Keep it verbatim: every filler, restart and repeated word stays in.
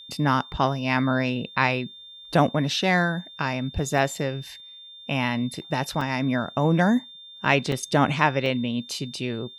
not polyamory. I don't want to share. I am possessive, and that's why I'm your owner. I just don't have it in me to do